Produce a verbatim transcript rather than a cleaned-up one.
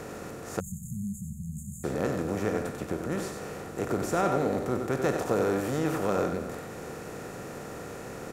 de bouger un tout petit peu plus. Et comme ça, bon, on peut peut-être vivre